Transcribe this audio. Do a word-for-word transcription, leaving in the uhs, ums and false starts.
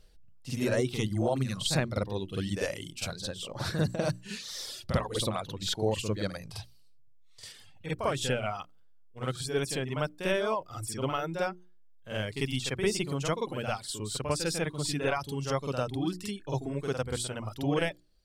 ti direi che gli uomini hanno sempre prodotto gli dei, cioè nel senso però questo è un altro discorso ovviamente. E poi c'era una considerazione di Matteo, anzi domanda, eh, che dice: pensi che un gioco come Dark Souls possa essere considerato un gioco da adulti o comunque da persone mature?